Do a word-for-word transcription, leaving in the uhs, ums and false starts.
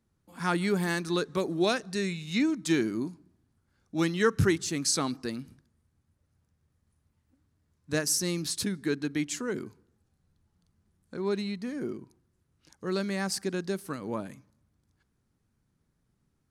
how you handle it, but what do you do when you're preaching something that seems too good to be true? What do you do? Or let me ask it a different way.